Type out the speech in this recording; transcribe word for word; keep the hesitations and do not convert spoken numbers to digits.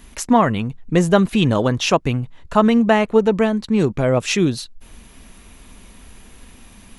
Next morning, Miss Damfino went shopping, coming back with a brand new pair of shoes.